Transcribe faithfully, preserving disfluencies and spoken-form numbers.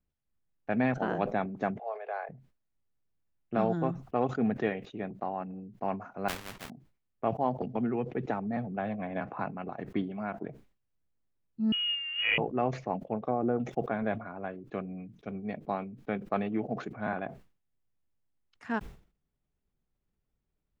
แต่แม่ผมบอกว่าค่ะจำจำพ่อไม่ได้แล้วอือฮึก็เราก็คือมาเจออีกทีกันตอนตอนมหาลัยครับผมแล้วพ่อผมก็ไม่รู้ว่าไปจำแม่ผมได้ยังไงนะผ่านมาหลายปีมากเลยอืมแล้วแล้วสองคนก็เริ่มคบกันตั้งแต่มหาลัยจนจนเนี่ยตอนจนตอนนี้อายุหกสิบห้าแล้วค่ะ